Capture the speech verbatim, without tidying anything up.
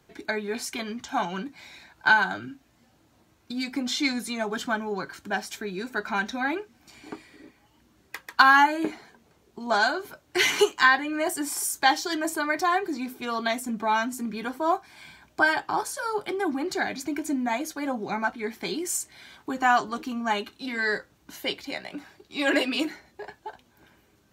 or your skin tone. Um, you can choose, you know, which one will work the best for you for contouring. I love adding this, especially in the summertime, because you feel nice and bronzed and beautiful. But also in the winter, I just think it's a nice way to warm up your face without looking like you're fake tanning. You know what I mean?